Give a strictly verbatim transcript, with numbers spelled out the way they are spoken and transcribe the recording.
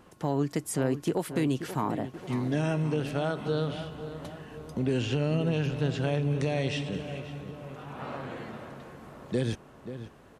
Paul der Zweite auf die Bühne gefahren. Im Namen des Vaters und des Sohnes und des Heiligen Geistes. Der